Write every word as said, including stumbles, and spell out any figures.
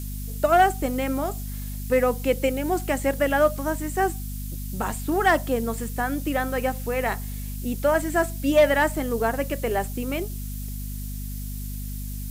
todas tenemos, pero que tenemos que hacer de lado todas esas basura que nos están tirando allá afuera y todas esas piedras en lugar de que te lastimen.